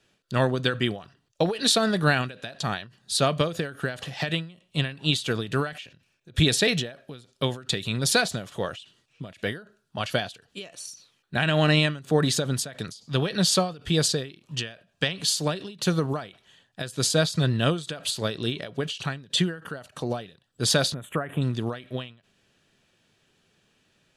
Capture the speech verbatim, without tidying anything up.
nor would there be one. A witness on the ground at that time saw both aircraft heading in an easterly direction. The P S A jet was overtaking the Cessna, of course. Much bigger, much faster. Yes. nine oh one a.m. and forty-seven seconds. The witness saw the P S A jet bank slightly to the right as the Cessna nosed up slightly, at which time the two aircraft collided, the Cessna striking the right wing